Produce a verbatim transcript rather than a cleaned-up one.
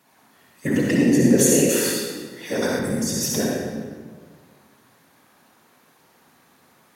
Everything is in the safe. Have a nice sister.